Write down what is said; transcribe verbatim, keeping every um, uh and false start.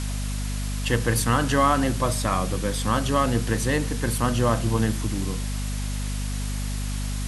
Cioè personaggio A nel passato, personaggio A nel presente, personaggio A tipo nel futuro.